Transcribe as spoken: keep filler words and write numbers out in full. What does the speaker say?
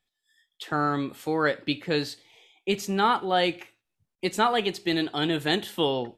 term for it, because it's not like it's not like it's been an uneventful